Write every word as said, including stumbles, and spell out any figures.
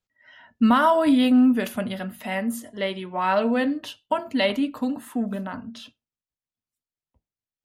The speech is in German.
Mao Ying wird von ihren Fans Lady Whirlwind und Lady Kung Fu genannt.